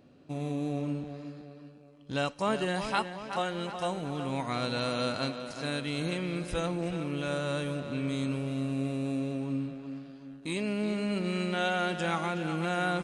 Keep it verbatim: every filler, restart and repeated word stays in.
لقد حق القول على أكثرهم فهم لا يؤمنون إنا جعلنا